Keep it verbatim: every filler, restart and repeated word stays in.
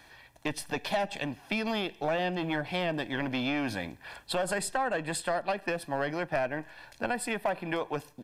It's the catch and feeling it land in your hand that you're going to be using. So as I start, I just start like this, my regular pattern. Then I see if I can do it with